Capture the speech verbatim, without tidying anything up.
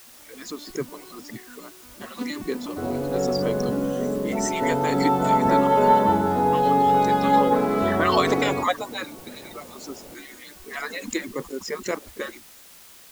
En eso sí te puedo decir, es lo que yo pienso en ese aspecto. Y sí, fíjate, ahorita no, no, no, bueno, ahorita que me comentas de las cosas, que perfección cartel,